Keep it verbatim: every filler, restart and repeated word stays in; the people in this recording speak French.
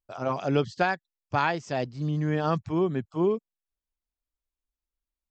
Alors, à l'obstacle, pareil, ça a diminué un peu, mais peu.